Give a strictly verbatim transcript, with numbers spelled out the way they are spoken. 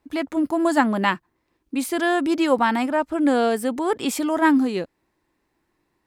प्लेटफर्मखौ मोजां मोना। बिसोरो भिडिअ' बानायग्राफोरनो जोबोद एसेल' रां होयो।